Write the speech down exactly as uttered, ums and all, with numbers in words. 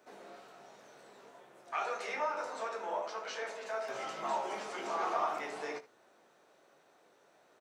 Also ein Thema, das uns heute Morgen schon beschäftigt hat, legitim auch mit fünf Jahren jetzt